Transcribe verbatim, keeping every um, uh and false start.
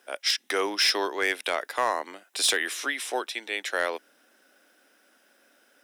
at go shortwave dot com to start your free fourteen day trial.